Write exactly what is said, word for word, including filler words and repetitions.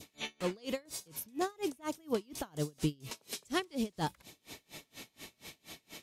But later, it's not exactly what you thought it would be. Time to hit the